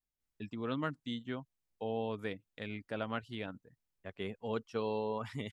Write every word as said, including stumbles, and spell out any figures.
¿El tiburón martillo o D, el calamar gigante? Ya que es ocho,